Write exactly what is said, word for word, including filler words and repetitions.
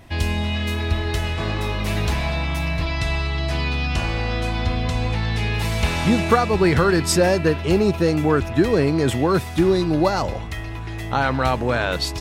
You've probably heard it said that anything worth doing is worth doing well. I'm Rob West.